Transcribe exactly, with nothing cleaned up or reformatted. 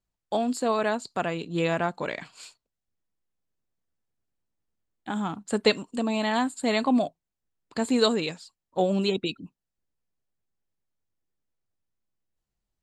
once horas para llegar a Corea. Ajá. O sea, te, te imaginas, serían como casi dos días o un día y pico.